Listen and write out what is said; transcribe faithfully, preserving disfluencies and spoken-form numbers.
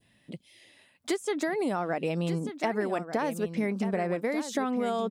just a journey already. I mean, everyone already. does I mean, with parenting, but I have a very strong-willed